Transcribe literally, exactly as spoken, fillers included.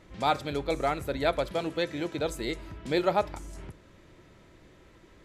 मार्च में local brand सरिया पचपन रुपए किलो की दर से मिल रहा था।